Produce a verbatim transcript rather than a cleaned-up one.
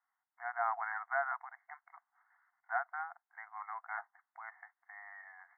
le das la agua de verdad, por ejemplo, lata, le colocas después este